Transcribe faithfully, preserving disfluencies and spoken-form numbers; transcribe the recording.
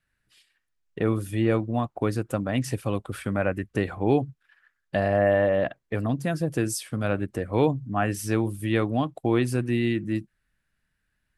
Eu vi alguma coisa também, que você falou que o filme era de terror. É, eu não tenho certeza se o filme era de terror, mas eu vi alguma coisa de, de